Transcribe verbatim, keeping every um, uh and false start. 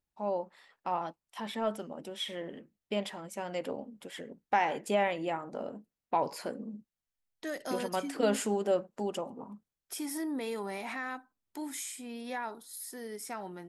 后啊，它是要怎么就是变成像那种就是摆件一样的保存？对，呃，有什么其实特殊的步骤吗？其实没有诶，它不需要是像我们